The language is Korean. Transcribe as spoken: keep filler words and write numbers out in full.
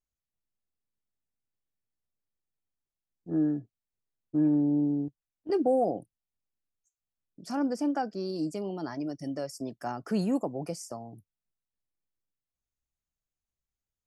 음, 음. 근데 뭐, 사람들 생각이 이재명만 아니면 된다 했으니까 그 이유가 뭐겠어.